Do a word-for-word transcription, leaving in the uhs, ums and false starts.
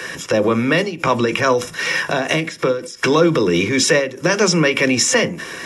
There were many public health uh, experts globally who said that doesn't make any sense.